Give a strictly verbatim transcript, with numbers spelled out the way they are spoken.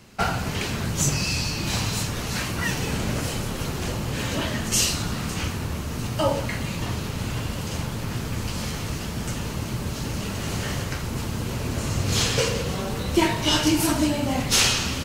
Yeah, y'all did something in there.